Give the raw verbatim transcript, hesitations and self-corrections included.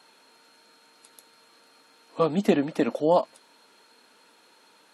うわ、見てる見てる、怖っ。